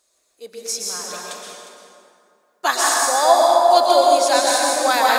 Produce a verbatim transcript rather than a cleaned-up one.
Ebitimale. Passeport, autorisation voyage.